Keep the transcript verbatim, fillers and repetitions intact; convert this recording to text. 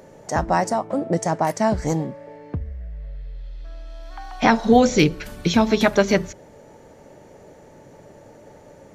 Mitarbeiter und Mitarbeiterinnen. Herr Hosip, ich hoffe, ich habe das jetzt